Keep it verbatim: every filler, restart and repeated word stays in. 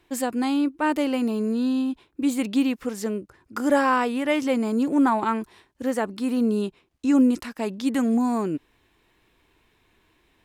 फोसाबनाय बादायलायनायनि बिजिरगिरिफोरजों गोरायै रायज्लायनायनि उनाव आं रोजाबगिरिनि इयुननि थाखाय गिदोंमोन।